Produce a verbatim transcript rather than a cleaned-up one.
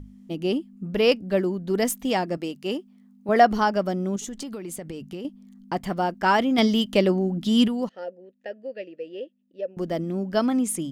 ಗೆ ಬ್ರೇಕ್‌ಗಳು ದುರಸ್ತಿಯಾಗಬೇಕೇ, ಒಳಭಾಗವನ್ನು ಶುಚಿಗೊಳಿಸಬೇಕೇ ಅಥವಾ ಕಾರಿನಲ್ಲಿ ಕೆಲವು ಗೀರು ಹಾಗೂ ತಗ್ಗುಗಳಿವೆಯೇ ಎಂಬುದನ್ನು ಗಮನಿಸಿ.